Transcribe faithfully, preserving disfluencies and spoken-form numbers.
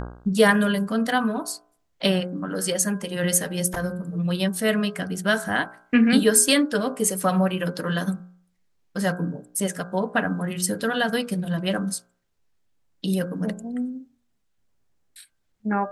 Ya no la encontramos. Eh, como los días anteriores había estado como muy enferma y cabizbaja, y Ujú. yo siento que se fue a morir a otro lado. O sea, como se escapó para morirse a otro lado y que no la viéramos. Y yo como de, Oh, no,